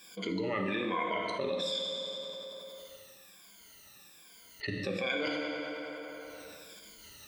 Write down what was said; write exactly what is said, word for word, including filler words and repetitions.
الجمعة بالليل مع بعض خلاص اتفقنا.